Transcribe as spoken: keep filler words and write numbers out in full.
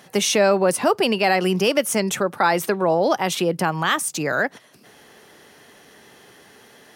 The show was hoping to get Eileen Davidson to reprise the role as she had done last year.